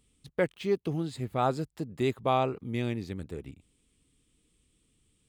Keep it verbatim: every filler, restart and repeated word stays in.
پٮ۪ٹھ چھِ تہنٛز حفاظت تہٕ دیکھ بھال میٲنۍ ذمہٕ وٲری۔